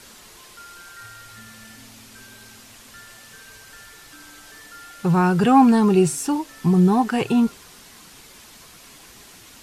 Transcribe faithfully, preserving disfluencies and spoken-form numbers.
В огромном лесу много интересного.